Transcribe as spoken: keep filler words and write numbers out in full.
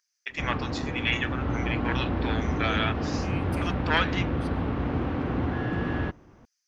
E ti mattoncini di legno, non mi ricordo, tonga, Sì, che quando togli